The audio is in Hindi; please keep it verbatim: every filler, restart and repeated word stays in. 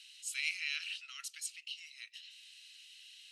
सही है यार, नॉट स्पेसिफिक ही है।